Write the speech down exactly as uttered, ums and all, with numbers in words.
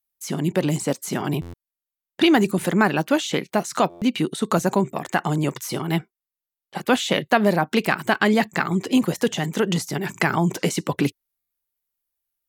per le inserzioni. Prima di confermare la tua scelta, scopri di più su cosa comporta ogni opzione. La tua scelta verrà applicata agli account in questo centro gestione account e si può cliccare